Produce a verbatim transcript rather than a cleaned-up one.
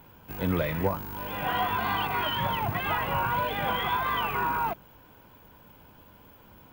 in lane one.